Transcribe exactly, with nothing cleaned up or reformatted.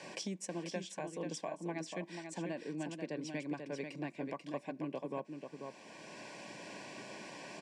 Kiez, Samariterstraße, und das war auch immer ganz schön. Das haben wir dann irgendwann später nicht mehr gemacht, weil wir Kinder keinen Bock drauf hatten und auch überhaupt